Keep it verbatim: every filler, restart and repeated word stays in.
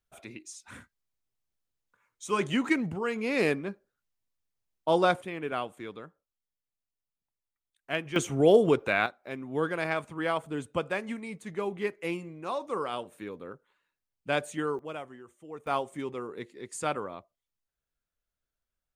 lefties. So, like, you can bring in a left-handed outfielder and just roll with that, and we're going to have three outfielders. But then you need to go get another outfielder. That's your, whatever, your fourth outfielder, et cetera.